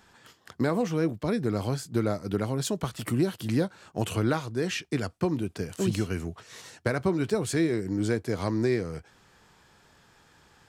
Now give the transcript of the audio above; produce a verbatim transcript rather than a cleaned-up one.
Mais avant, je voudrais vous parler de la, de la, de la relation particulière qu'il y a entre l'Ardèche et la pomme de terre, oui. figurez-vous. Ben, la pomme de terre, vous savez, nous a été ramenée... Euh,